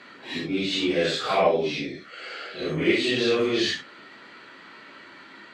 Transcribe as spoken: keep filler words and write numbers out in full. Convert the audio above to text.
to which he has called you. The riches of his